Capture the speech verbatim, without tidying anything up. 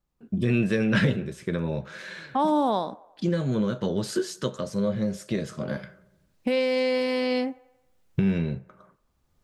全然ないんですけども、好ああ、きなもの、やっぱお寿司とかその辺好きですかね。へえ。うん。